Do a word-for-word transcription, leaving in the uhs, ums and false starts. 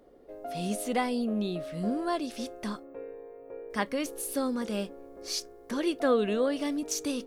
フェイスラインにふんわりフィット、角質層までしっとりと潤いが満ちていく。